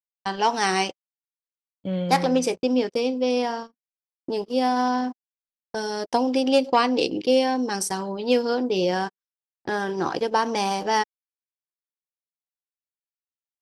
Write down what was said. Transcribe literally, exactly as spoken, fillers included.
Bạn lo ngại. Chắc là mình Ừm. sẽ tìm hiểu thêm về, ờ, những cái, ơ, ờ, thông tin liên quan đến cái, ơ, mạng xã hội nhiều hơn để, ờ, ờ, nói cho ba mẹ và